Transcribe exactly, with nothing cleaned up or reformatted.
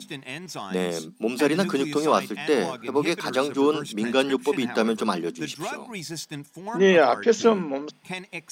네, 몸살이나 근육통이 왔을 때 회복에 가장 좋은 민간요법이 있다면 좀 알려주십시오. 네, 앞에서 몸